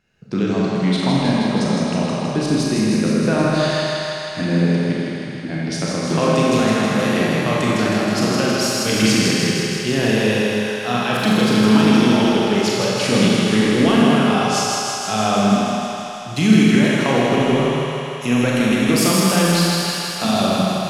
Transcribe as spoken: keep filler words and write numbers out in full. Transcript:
to learn how to produce content, because I want to talk about business things and da da da. And then uh, and discuss how things line up, right? Yeah, how things line up. Sometimes when you see it. Yeah, yeah, yeah. Uh, I have two questions. My mind is going all over the place, but sure. One I want to ask, um, do you regret how open you were? You know, back in the day? Because sometimes uh,